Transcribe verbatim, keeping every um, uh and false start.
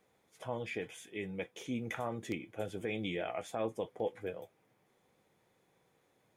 Townships in McKean County, Pennsylvania are south of Portville.